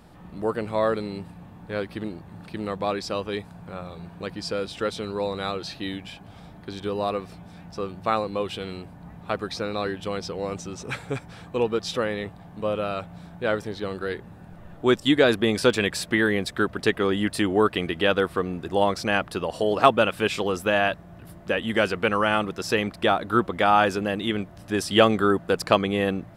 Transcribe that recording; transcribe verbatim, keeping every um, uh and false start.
working hard and yeah, keeping keeping our bodies healthy. Um, like you said, stretching and rolling out is huge because you do a lot of it's a violent motion and hyperextending all your joints at once is a little bit straining. But uh, yeah, everything's going great. With you guys being such an experienced group, particularly you two working together from the long snap to the hold, how beneficial is that, that you guys have been around with the same group of guys, and then even this young group that's coming in